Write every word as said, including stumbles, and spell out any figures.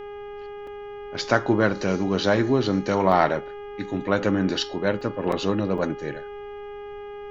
Està coberta a dues aigües amb teula àrab i completament descoberta per la zona davantera.